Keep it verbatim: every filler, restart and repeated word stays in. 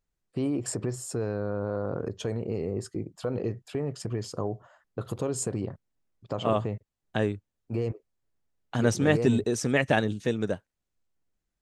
في اكسبريس آه، تشايني، آه، اسك- تران ترين اكسبريس او القطار السريع بتاع اه. شاروخان. ايوه. جامد. انا ج- سمعت جامد. ال... سمعت عن الفيلم ده.